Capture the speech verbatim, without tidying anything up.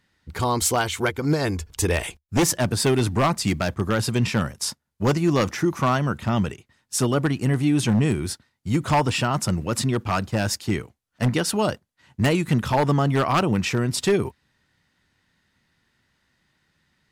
com slash recommend today. This episode is brought to you by Progressive Insurance. Whether you love true crime or comedy, celebrity interviews or news, you call the shots on what's in your podcast queue. And guess what? Now you can call them on your auto insurance too.